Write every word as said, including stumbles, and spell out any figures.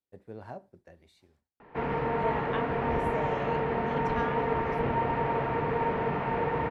that will help with that issue? Yeah, I want to say